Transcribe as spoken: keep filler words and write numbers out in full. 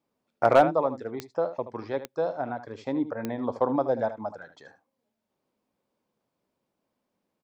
Arran de l'entrevista, el projecte anà creixent i prenent la forma de llargmetratge.